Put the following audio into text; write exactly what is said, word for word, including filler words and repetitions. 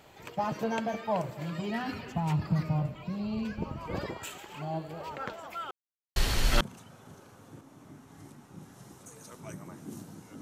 Pass to number four. Medina. Pass to fourteen. Love.